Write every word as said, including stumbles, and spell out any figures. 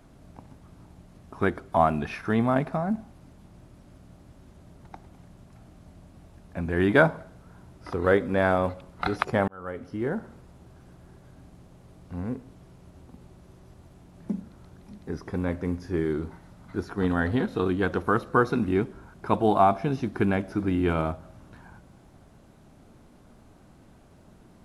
click on the stream icon, and there you go. So right now, this camera right here right, is connecting to the screen right here. So you have the first person view. Couple options. You connect to the uh,